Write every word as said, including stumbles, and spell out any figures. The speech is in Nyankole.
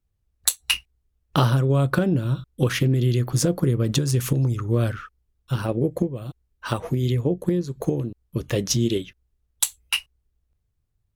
Aha Rwakana oshemereire kuza kureeba Joseph omu irwariro ahabw'okuba hahwireho okwezi kwona otagiireyo.